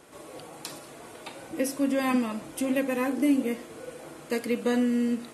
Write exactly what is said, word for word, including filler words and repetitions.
इसको जो हम चूल्हे पर रख देंगे तकरीबन